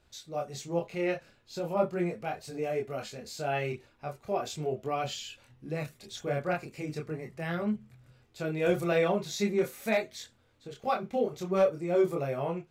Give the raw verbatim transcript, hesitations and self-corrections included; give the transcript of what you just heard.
like this rock here. So if I bring it back to the A brush, let's say, have quite a small brush, left square bracket key to bring it down, turn the overlay on to see the effect. So it's quite important to work with the overlay on